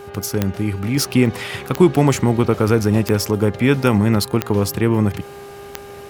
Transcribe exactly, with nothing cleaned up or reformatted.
пациенты и их близкие, какую помощь могут оказать занятия с логопедом и насколько востребовано